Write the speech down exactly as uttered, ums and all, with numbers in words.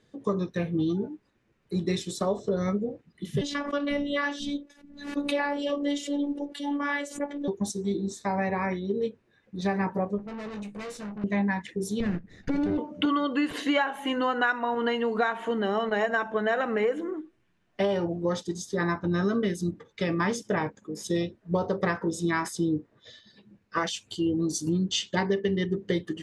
quando eu termino e deixo só o frango e fecho a panela e agito, porque aí eu deixo ele um pouquinho mais para eu conseguir esfalear ele já na própria panela de pressão com internet cozinhando. Tu, tu não desfia assim no, na mão nem no garfo não, né? Na panela mesmo? É, eu gosto de desfiar na panela mesmo, porque é mais prático. Você bota para cozinhar assim, acho que uns vinte, a depender do peito de